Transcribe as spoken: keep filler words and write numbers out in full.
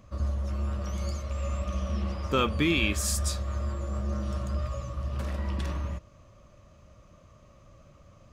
the beast.